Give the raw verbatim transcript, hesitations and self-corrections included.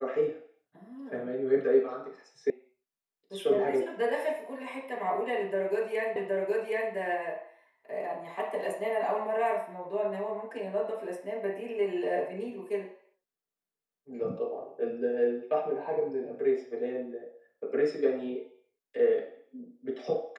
روحيها، آه. فاهماني؟ ويبدأ يبقى عندِك حساسية بس تشربي حاجة للأسف ده دخل في كل حتّة معقولة للدرجة دي يعني للدرجة دي يعني ده آآ يعني حتّى الأسنان أنا أول مرّة أعرف موضوع إن هو ممكن ينضّف الأسنان بديل للفينيل وكده. لأ طبعًا، ال الفحم ده حاجة من الabrasive اللي هي ال abrasive يعني آآ بتحُك.